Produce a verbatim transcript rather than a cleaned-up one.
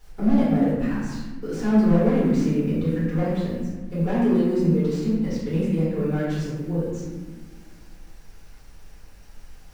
A minute might have passed, but the sounds were already receding in different directions, and gradually losing their distinctness beneath the echoing arches of the woods.